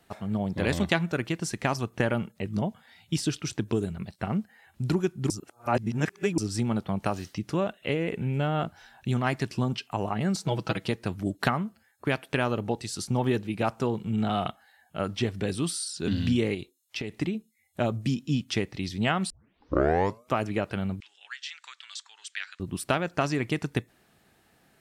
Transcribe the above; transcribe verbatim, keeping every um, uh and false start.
Много интересно. Mm-hmm. Тяхната ракета се казва Теран едно и също ще бъде на метан. Друга, друга за взимането на тази титла е на United Launch Alliance, новата ракета Вулкан, която трябва да работи с новия двигател на Джеф Безос, mm-hmm. би ей четири, би и четири, извинявам се. Това е двигателя на Blue Origin, който наскоро успяха да доставят. Тази ракета те